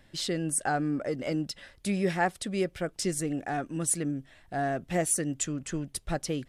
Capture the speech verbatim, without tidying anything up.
Um, and, and do you have to be a practicing uh, Muslim uh, person to, to partake?